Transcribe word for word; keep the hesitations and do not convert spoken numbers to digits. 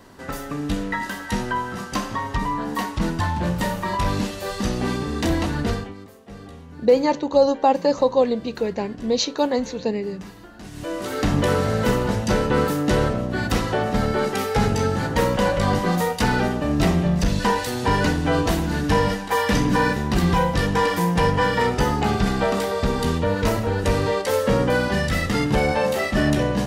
Behin hartuko du parte Joko Olinpikoetan, Mexikon hain zuzen ere.